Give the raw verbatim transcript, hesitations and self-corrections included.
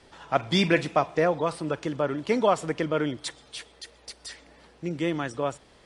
A Bíblia de papel, gostam daquele barulho. Quem gosta daquele barulho? Ninguém mais gosta.